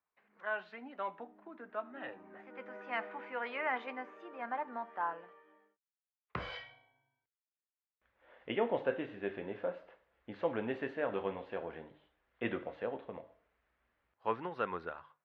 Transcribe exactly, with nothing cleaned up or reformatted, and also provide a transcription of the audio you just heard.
Un génie dans beaucoup de domaines. C'était aussi un fou furieux, un génocide et un malade mental. Ayant constaté ces effets néfastes, il semble nécessaire de renoncer au génie et de penser autrement. Revenons à Mozart.